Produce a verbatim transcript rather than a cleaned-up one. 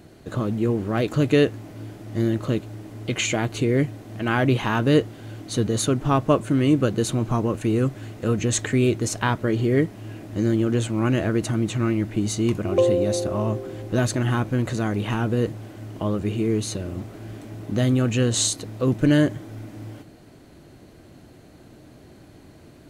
called, you'll right click it and then click extract here, and I already have it, so this would pop up for me, but this won't pop up for you. It'll just create this app right here, and then you'll just run it every time you turn on your P C, but I'll just hit yes to all. But that's gonna happen because I already have it all over here. So then you'll just open it,